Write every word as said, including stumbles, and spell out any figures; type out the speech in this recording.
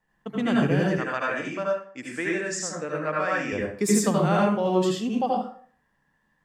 Campina Grande, na Paraíba, e Feira de Santana, na Bahia, que se tornaram polos importantes